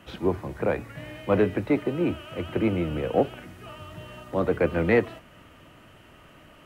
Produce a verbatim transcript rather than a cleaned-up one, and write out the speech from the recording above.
hoof van kry. Maar dit beteken nie ek tree nie meer op, want ek het nou net